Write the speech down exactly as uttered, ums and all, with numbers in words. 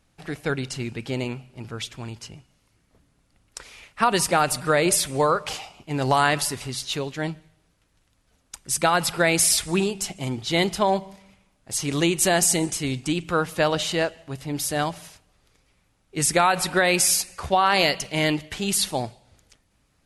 Chapter thirty-two, beginning in verse twenty-two. How does God's grace work in the lives of his children? Is God's grace sweet and gentle as he leads us into deeper fellowship with himself? Is God's grace quiet and peaceful